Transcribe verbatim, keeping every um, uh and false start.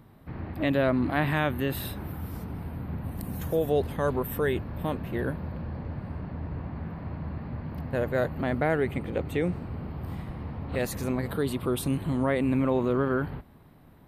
And um, I have this twelve volt Harbor Freight pump here that I've got my battery connected up to. Yes, because I'm like a crazy person. I'm right in the middle of the river.